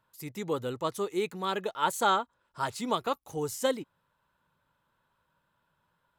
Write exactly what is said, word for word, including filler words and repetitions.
स्थिती बदलपाचो एक मार्ग आसा हाची म्हाका खोस जाली.